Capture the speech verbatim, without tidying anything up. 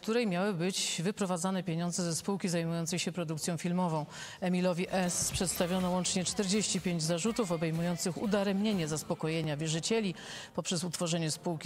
w której miały być wyprowadzane pieniądze ze spółki zajmującej się produkcją filmową. Emilowi S. przedstawiono łącznie czterdzieści pięć zarzutów obejmujących udaremnienie zaspokojenia wierzycieli poprzez utworzenie spółki